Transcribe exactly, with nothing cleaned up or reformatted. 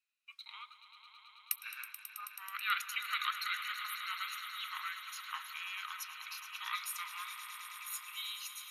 Ja, ich trinke halt aktuell keinen Kaffee mehr, weil ich liebe eigentlich Kaffee. Also ich liebe alles daran, wie es riecht.